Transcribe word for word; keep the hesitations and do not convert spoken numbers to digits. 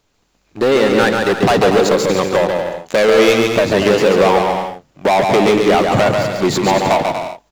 Day and night they ply the roads of Singapore, ferrying passengers around while filling their cabs with small talk.